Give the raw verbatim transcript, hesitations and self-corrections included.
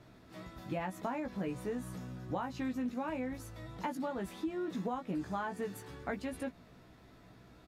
gas fireplaces, washers and dryers, as well as huge walk-in closets are just a